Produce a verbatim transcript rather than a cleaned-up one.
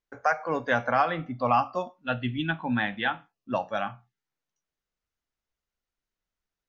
spettacolo teatrale intitolato La Divina Commedia, l'opera.